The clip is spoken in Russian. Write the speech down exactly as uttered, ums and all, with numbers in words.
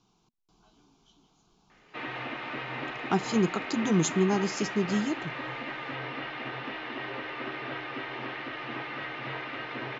афина как ты думаешь мне надо сесть на диету